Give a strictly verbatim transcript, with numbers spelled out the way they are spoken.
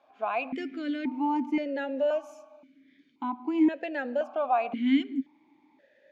Right the coloured words in numbers. आपको यहाँ पे नंबर्स प्रोवाइड हैं